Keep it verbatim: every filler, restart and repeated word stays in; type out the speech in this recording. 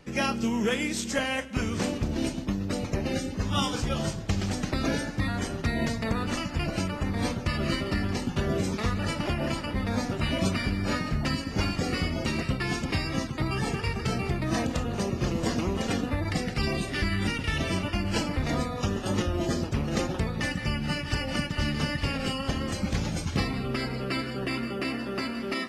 Got the racetrack blues. Come on, let's go.